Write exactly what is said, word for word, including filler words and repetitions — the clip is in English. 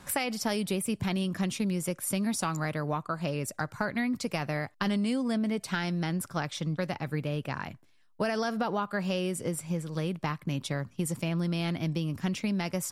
Excited to tell you JCPenney and country music singer-songwriter Walker Hayes are partnering together on a new limited-time men's collection for the everyday guy. What I love about Walker Hayes is his laid-back nature. He's a family man, and being a country megastar